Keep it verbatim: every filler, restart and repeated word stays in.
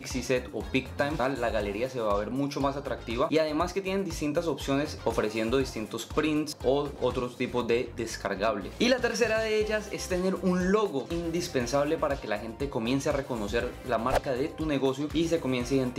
Set o PicTime, la galería se va a ver mucho más atractiva y además que tienen distintas opciones ofreciendo distintos prints o otros tipos de descargables. Y la tercera de ellas es tener un logo indispensable para que la gente comience a reconocer la marca de tu negocio y se comience a identificar